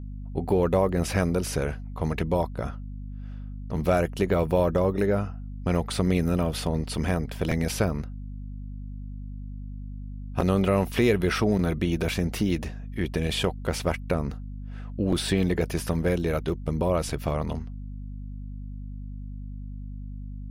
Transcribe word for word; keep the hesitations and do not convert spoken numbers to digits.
och gårdagens händelser kommer tillbaka. De verkliga och vardagliga, men också minnen av sånt som hänt för länge sedan. Han undrar om fler visioner bidar sin tid ute i den tjocka svärtan, osynliga tills de väljer att uppenbara sig för honom.